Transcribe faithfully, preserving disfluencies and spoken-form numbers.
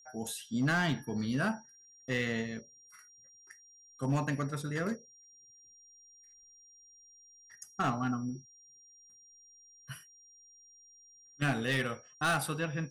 cocina y comida. Eh, ¿Cómo te encuentras el día de hoy? Ah, bueno, me alegro. Ah, sos de Argentina.